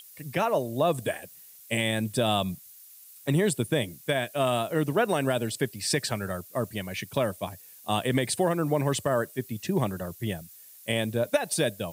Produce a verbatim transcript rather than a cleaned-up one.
Gotta love that. And um, and here's the thing that uh, or the red line rather is fifty-six hundred R P M. I should clarify. Uh, it makes four hundred one horsepower at fifty-two hundred R P M. And uh, that said, though,